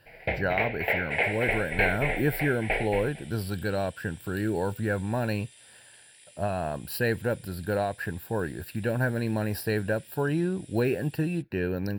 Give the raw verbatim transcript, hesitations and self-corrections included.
job if you're employed right now. If you're employed, this is a good option for you. Or if you have money um, saved up, this is a good option for you. If you don't have any money saved up for you, wait until you do and then